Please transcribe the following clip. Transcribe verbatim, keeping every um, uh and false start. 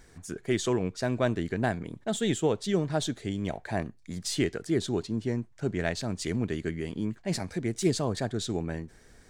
可以收容相关的一个难民。那所以说基隆它是可以鸟瞰一切的，这也是我今天特别来上节目的一个原因。那想特别介绍一下，就是我们